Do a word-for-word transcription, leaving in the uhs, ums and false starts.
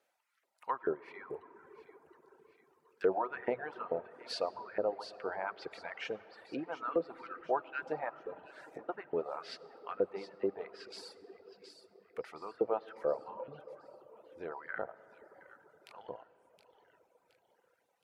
or very few. There were the hangers-on, some who had perhaps a connection, even those who were fortunate to have them, living with us on a day-to-day basis. But for those of us who are alone, there we are, alone.